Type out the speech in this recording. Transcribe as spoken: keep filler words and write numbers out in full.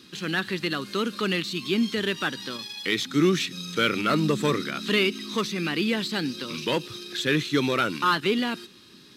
Personajes del autor con el siguiente reparto. Scrooge, Fernando Forga. Fred, José María Santos. Bob, Sergio Morán. Adela...